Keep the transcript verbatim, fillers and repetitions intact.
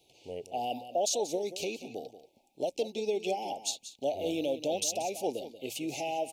Right. Um, also very capable. Let them do their jobs. Let, you know, don't stifle them. If you have